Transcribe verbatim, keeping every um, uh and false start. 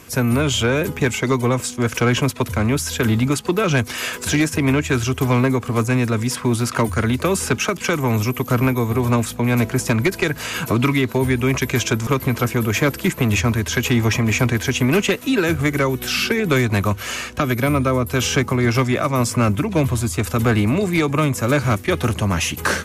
Cenne, że pierwszego gola we wczorajszym spotkaniu strzelili gospodarze. W trzydziestej minucie z rzutu wolnego prowadzenie dla Wisły uzyskał Carlitos. Przed przerwą z rzutu karnego wyrównał wspomniany Krystian Gytkier, a w drugiej połowie Duńczyk jeszcze dwukrotnie trafiał do siatki w pięćdziesiątej trzeciej i w osiemdziesiątej trzeciej minucie i Lech wygrał trzy do jednego. Ta wygrana dała też kolejorzowi awans na drugą pozycję w tabeli. Mówi obrońca Lecha Piotr Tomasik.